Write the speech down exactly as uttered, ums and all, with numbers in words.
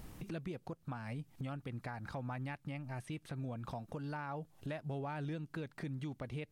ระเบียบกฎหมายย้อนเป็นการเข้ามายัดแย้งอาชีพสงวนของคนลาวและบ่ว่าเรื่องเกิดขึ้นอยู่ประเทศ